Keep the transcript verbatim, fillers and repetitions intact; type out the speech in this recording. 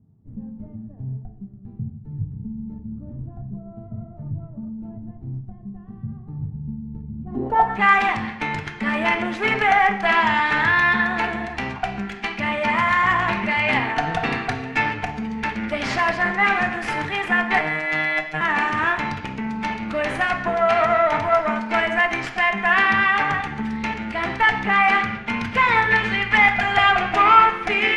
Calla, calla, nos liberta. Calla, calla, deixa a janela do sorriso aberta. Coisa boa, boa coisa desperta. Canta, calla, calla, nos liberta.